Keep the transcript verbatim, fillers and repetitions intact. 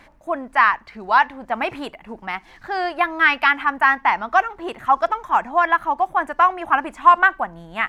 คุณจะถือว่าคุณจะไม่ผิดถูกไหมคือยังไงการทำจานแตกมันก็ต้องผิดเขาก็ต้องขอโทษแล้วเขาก็ควรจะต้องมีความรับผิดชอบมากกว่านี้